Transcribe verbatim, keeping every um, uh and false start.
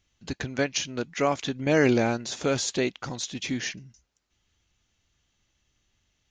the convention that drafted Maryland's first state constitution.